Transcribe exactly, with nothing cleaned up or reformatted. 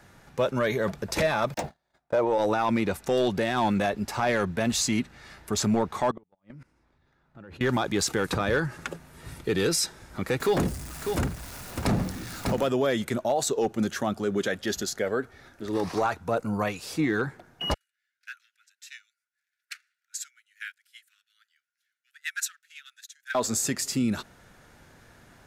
button right here, a tab, that will allow me to fold down that entire bench seat for some more cargo volume. Under here might be a spare tire. It is. Okay, cool, cool. Oh, by the way, you can also open the trunk lid, which I just discovered. There's a little black button right here. That opens it too, assuming you have the key fob on you. Well, the M S R P on this two thousand sixteen